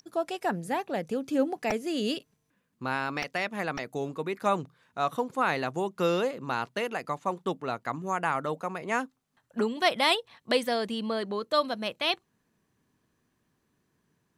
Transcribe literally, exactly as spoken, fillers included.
Có cái cảm giác là thiếu thiếu một cái gì ý. Mà mẹ Tép hay là mẹ Cốm có biết không, à, không phải là vô cớ ấy, mà Tết lại có phong tục là cắm hoa đào đâu các mẹ nhá. Đúng vậy đấy, bây giờ thì mời bố Tôm và mẹ Tép